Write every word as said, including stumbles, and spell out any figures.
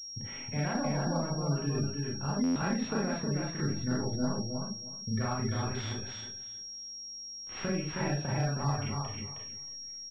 And I don't know what I'm going to do. I just say that's the mysteries. Number one, God exists. Faith has to have an object.